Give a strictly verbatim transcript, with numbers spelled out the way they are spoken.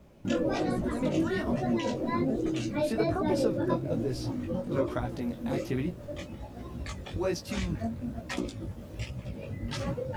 See, the purpose of, of, of this little crafting activity was to